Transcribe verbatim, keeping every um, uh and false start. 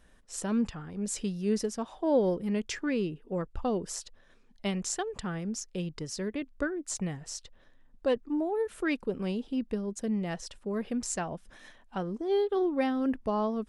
Sometimes he uses a hole in a tree or post, and sometimes a deserted bird's nest. But more frequently he builds a nest for himself, a little round ball of